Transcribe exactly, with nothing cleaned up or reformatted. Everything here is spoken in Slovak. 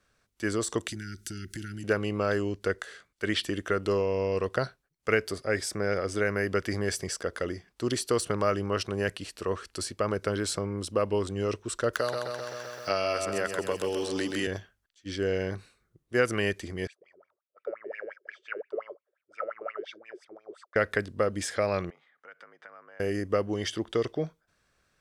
Tie zoskoky nad pyramidami majú tak tri štyri krát do roka. Preto aj sme zrejme iba tých miestnych skakali. Turistov sme mali možno nejakých troch. To si pamätám, že som s babou z New Yorku skakal a s nejakou babou z Líbie. Čiže viac menej tých miestnych. Skákať baby s chalanmi. Preto my tam máme aj babu inštruktorku.